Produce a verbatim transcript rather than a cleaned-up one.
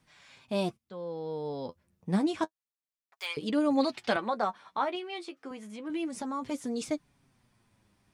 えっと、何はっていろいろ戻ってたら、まだアーリーミュージック with ジムビームサマーフェスにせん